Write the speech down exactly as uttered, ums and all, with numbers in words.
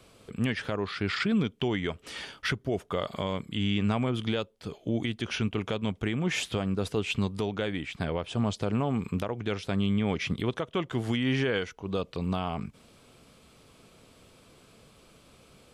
Не очень хорошие шины, Тойо, шиповка. И, на мой взгляд, у этих шин только одно преимущество, они достаточно долговечные, а во всем остальном дорогу держат они не очень. И вот как только выезжаешь куда-то на